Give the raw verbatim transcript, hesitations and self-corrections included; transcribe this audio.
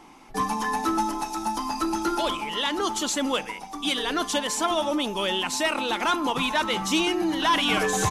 Oye, la noche se mueve. Y en la noche de sábado domingo, en la SER, la gran movida de Jean Larios.